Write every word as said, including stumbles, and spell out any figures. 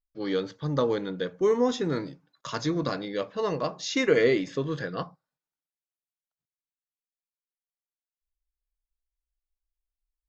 뭐 연습한다고 했는데 볼머신은 가지고 다니기가 편한가? 실외에 있어도 되나?